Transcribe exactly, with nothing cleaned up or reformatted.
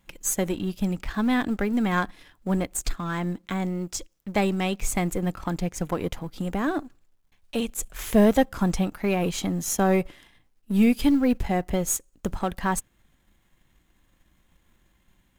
so that you can come out and bring them out when it's time and they make sense in the context of what you're talking about. It's further content creation. So you can repurpose the podcast.